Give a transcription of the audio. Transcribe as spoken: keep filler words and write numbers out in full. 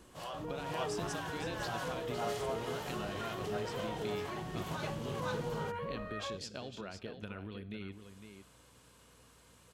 But I have since upgraded to the five D Mark four, and I have a nice beefy, a little more ambitious L bracket than I really need.